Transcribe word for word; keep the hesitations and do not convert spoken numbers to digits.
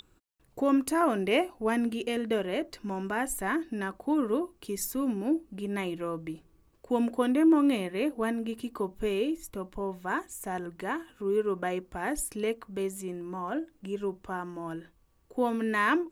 Kuom taonde, wan gi Eldoret, Mombasa, Nakuru, Kisumu gi Nairobi. Kuom kuonde mong'ere, wan gi Kikopey, Stopover, Salga, Ruiru Bypass, Lake Basin Mall gi Rupa Mall. Kuom nam,